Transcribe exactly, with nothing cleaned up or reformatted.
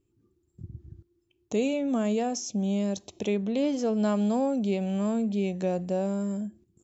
ты моя смерть приблизил на многие многие года